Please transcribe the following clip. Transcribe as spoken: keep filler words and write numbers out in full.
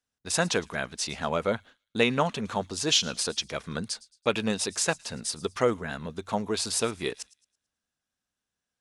The center of gravity, however, lay not in composition of such a government, but in its acceptance of the program of the Congress of Soviets.